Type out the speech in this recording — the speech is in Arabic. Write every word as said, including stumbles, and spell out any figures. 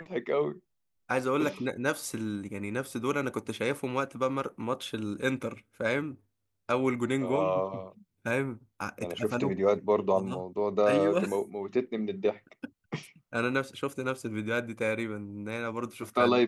مضحك قوي. عايز اقول لك ن- نفس ال... يعني نفس دول انا كنت شايفهم وقت بقى مر... ماتش الانتر، فاهم؟ اول جونين جول، اه، فاهم؟ ع- انا شفت اتقفلوا. فيديوهات برضو عن اه، الموضوع ده، ايوه. مو- موتتني من الضحك. انا نفس شفت نفس الفيديوهات دي تقريبا، ان انا برضو شفتها شفتها. لايف